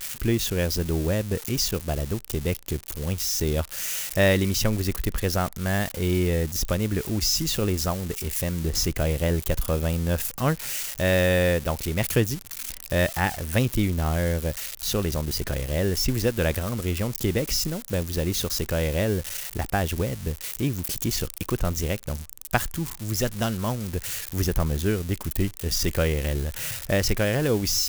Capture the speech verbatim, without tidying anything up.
Play sur R Z O Web et sur balado québec point c a. Euh, L'émission que vous écoutez présentement est euh, disponible aussi sur les ondes F M de C K R L quatre-vingt-neuf point un, euh, donc les mercredis euh, à vingt et une heures sur les ondes de C K R L. Si vous êtes de la grande région de Québec, sinon, ben, vous allez sur C K R L, la page web, et vous cliquez sur Écoute en direct. Donc, partout où vous êtes dans le monde, vous êtes en mesure d'écouter C K R L. Euh, C K R L a aussi